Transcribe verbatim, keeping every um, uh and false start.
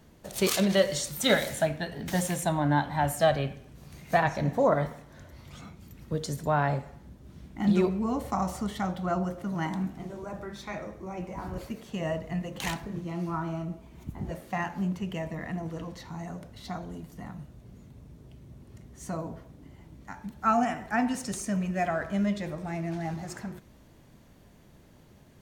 See, I mean, that's serious. Like, the, this is someone that has studied back and forth, which is why. And you, the wolf also shall dwell with the lamb, and the leopard shall lie down with the kid, and the calf and the young lion, and the fatling together, and a little child shall leave them. So, I'll, I'm just assuming that our image of a lion and lamb has come from